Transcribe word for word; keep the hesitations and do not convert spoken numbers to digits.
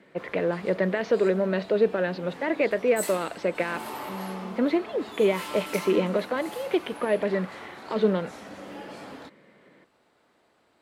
hetkellä. Joten tässä tuli mun mielestä tosi paljon semmoista tärkeää tietoa sekä mm, semmoisia vinkkejä ehkä siihen, koska ainakin itsekin kaipasin asunnon